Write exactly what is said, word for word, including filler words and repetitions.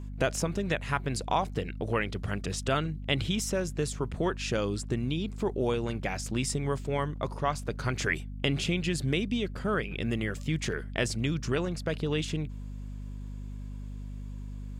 That's something that happens often, according to Prentice Dunn, and he says this report shows the need for oil and gas leasing reform across the country, and changes may be occurring in the near future as new drilling speculation